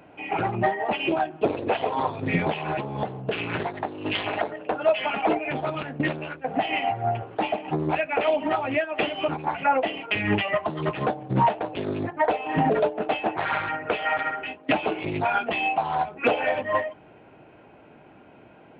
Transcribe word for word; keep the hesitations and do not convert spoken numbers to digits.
Vale, cargamos una ballena con esto, claro.